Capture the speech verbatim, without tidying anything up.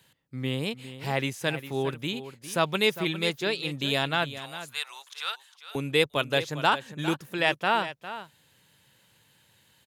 में Harrison Ford दी सभनें फिल्में च इंडियाना जोन्स दे रूप च उं'दे प्रदर्शन दा लुत्फ लैता।